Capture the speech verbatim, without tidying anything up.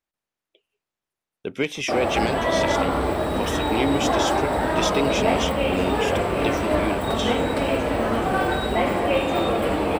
The British regimental system fostered numerous distinctions amongst different units.